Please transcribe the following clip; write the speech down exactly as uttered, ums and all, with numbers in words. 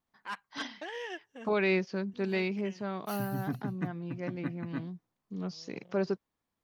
Por eso yo le dije Okay. eso a, a mi amiga y le dije, "Mm, no sé, por eso